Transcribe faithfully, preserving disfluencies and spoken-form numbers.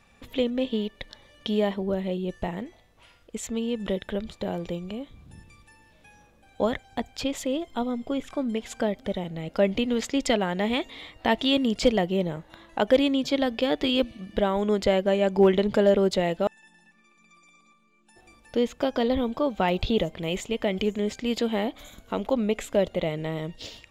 Flame में heat किया हुआ है ये पैन, इसमें ये ब्रेड क्रम्स डाल देंगे और अच्छे से अब हमको इसको मिक्स करते रहना है, कंटिन्यूसली चलाना है ताकि ये नीचे लगे ना। अगर ये नीचे लग गया तो ये ब्राउन हो जाएगा या गोल्डन कलर हो जाएगा, तो इसका कलर हमको वाइट ही रखना है, इसलिए कंटिन्यूसली जो है हमको मिक्स करते रहना है।